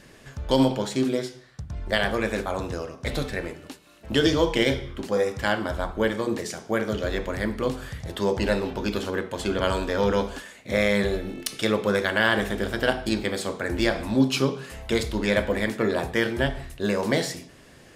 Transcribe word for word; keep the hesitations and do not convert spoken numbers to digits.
como posibles ganadores del Balón de Oro. Esto es tremendo. Yo digo que tú puedes estar más de acuerdo, en desacuerdo. Yo ayer, por ejemplo, estuve opinando un poquito sobre el posible Balón de Oro, el, quién lo puede ganar, etcétera, etcétera, y que me sorprendía mucho que estuviera, por ejemplo, en la terna Leo Messi.